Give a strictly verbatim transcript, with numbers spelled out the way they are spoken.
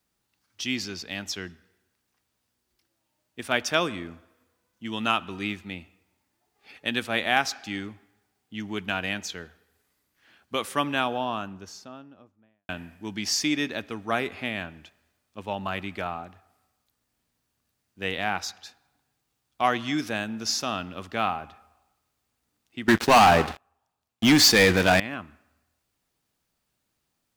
Jesus answered, "If I tell you, you will not believe me. And if I asked you, you would not answer. But from now on, the Son of Man will be seated at the right hand of Almighty God." They asked, "Are you then the Son of God?" He replied, "You say that I am."